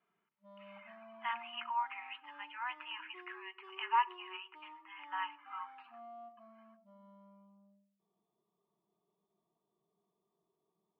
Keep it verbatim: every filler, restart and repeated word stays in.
Then he orders the majority of his crew to evacuate in the lifeboats.